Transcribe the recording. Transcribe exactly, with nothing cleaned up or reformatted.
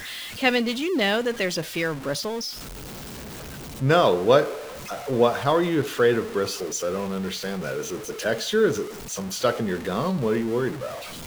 Kevin, did you know that there's a fear of bristles? No. What? What? How are you afraid of bristles? I don't understand that. Is it the texture? Is it something stuck in your gum? What are you worried about?